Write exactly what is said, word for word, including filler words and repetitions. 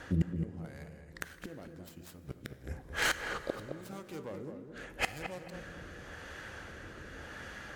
유효화에 크게 만들 수 있었는데 공사 개발은 해봤다.